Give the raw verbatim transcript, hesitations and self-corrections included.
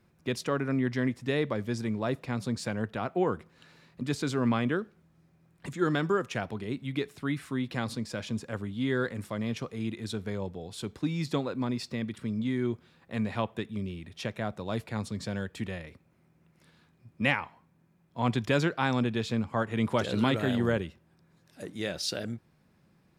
Get started on your journey today by visiting life counseling center dot org. And just as a reminder, if you're a member of Chapelgate, you get three free counseling sessions every year, and financial aid is available. So please don't let money stand between you and the help that you need. Check out the Life Counseling Center today. Now, on to Desert Island Edition hard-hitting question. Desert Mike, Island. Are you ready? Uh, yes, I'm